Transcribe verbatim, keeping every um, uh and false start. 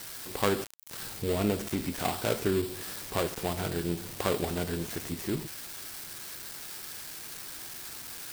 part one of Tipitaka through parts one hundred and part one hundred fifty-two.